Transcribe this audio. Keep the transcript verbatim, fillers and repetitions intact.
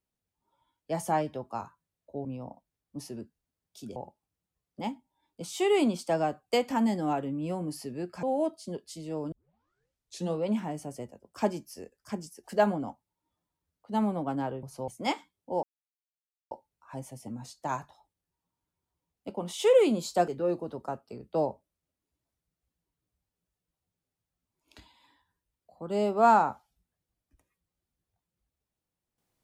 野菜とか香味を結ぶ木で、ね。で種類に従って種のある実を結ぶ果を地の地上に、地の上に生えさせたと。果実、果実、果物。果物がなるそうですね。を生えさせましたと。で、この種類に従ってどういうことかっていうと、これは、